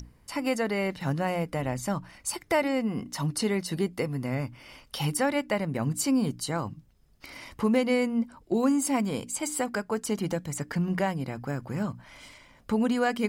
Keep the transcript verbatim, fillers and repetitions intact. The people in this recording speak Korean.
사계절의 변화에 따라서 색다른 정취를 주기 때문에 계절에 따른 명칭이 있죠. 봄에는 온 산이 새싹과 꽃에 뒤덮여서 금강이라고 하고요. 봉우리와